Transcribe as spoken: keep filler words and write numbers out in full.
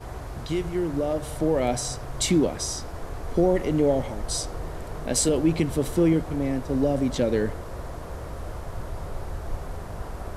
Give your love for us to us. Pour it into our hearts uh, so that we can fulfill your command to love each other